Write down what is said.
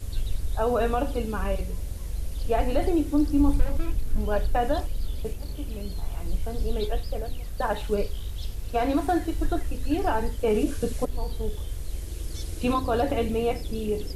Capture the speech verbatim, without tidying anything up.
او اماره المعابد. يعني لازم يكون في مصادر مؤكده تتاكد منها، يعني عشان ايه ما يبقاش كلام كده عشوائي. يعني مثلا في كتب كتير عن التاريخ بتكون موثوقه، في مقالات علميه كتير،